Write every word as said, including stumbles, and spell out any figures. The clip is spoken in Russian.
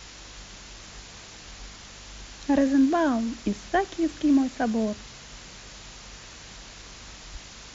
розенбаум исаакиевский мой собор.